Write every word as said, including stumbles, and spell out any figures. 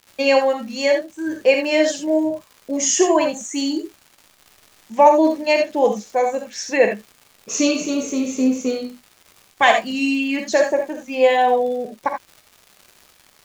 nem é o ambiente, é mesmo o show em si, vale o dinheiro todo, estás a perceber? Sim, sim, sim, sim, sim. Pá, e o Chester fazia um... Pá,